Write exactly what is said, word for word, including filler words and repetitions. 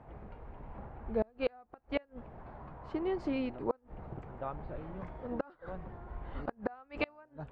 Gagi, apat yan. Sino yan si Juan? Ang dami sa inyo. Ang dami. Ang dami kay Juan.